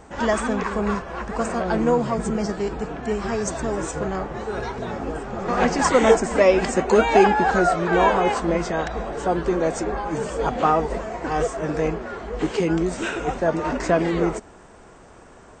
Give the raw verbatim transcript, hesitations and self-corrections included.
lesson for me because I, I know how to measure the, the, the highest toes for now. I just wanted to say it's a good thing because we know how to measure something that is above us, and then we can use it.